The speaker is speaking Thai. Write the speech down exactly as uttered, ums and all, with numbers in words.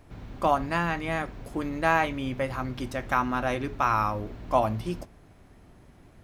ก่อนหน้าเนี่ยคุณได้มีไปทำกิจกรรมอะไรหรือเปล่าก่อนที่